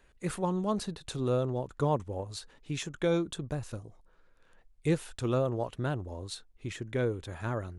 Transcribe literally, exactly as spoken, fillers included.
If one wanted to learn what God was, he should go to Bethel. If to learn what man was, he should go to Haran.